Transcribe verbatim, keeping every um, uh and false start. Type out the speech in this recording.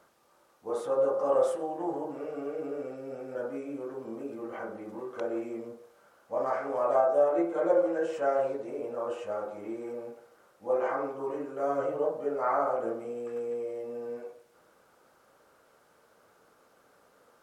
وصدق رسوله النبي الأمي الحبيب الكريم ونحن على ذلك لمن الشاهدين والشاكرين والحمد لله رب العالمين